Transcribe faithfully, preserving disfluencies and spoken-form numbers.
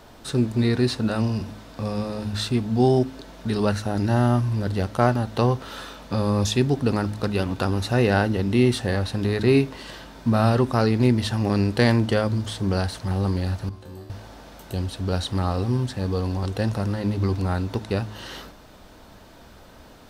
Sendiri sedang, eee, sibuk di luar sana mengerjakan atau, eee, sibuk dengan pekerjaan utama saya. Jadi saya sendiri baru kali ini bisa ngonten jam sebelas malam ya, teman-teman. Jam sebelas malam saya baru ngonten karena ini belum ngantuk ya.